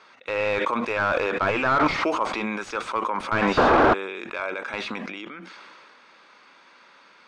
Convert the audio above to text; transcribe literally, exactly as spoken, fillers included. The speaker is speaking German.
äh, kommt der äh, Beilagenspruch, auf den das ist ja vollkommen fein, ich, äh, da, da kann ich mit leben.